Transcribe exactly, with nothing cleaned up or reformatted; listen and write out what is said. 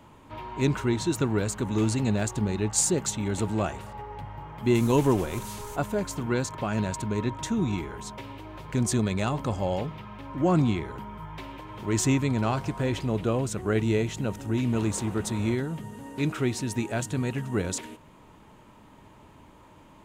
increases the risk of losing an estimated six years of life. Being overweight affects the risk by an estimated two years. Consuming alcohol, one year. Receiving an occupational dose of radiation of three millisieverts a year increases the estimated risk